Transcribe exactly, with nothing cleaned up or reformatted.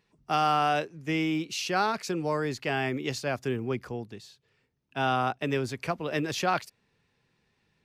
Uh, the Sharks and Warriors game yesterday afternoon, we called this. Uh, and there was a couple of, and the Sharks